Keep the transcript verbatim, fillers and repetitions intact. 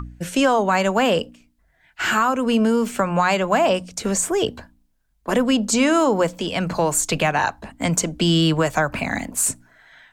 feel wide awake. How do we move from wide awake to asleep? What do we do with the impulse to get up and to be with our parents?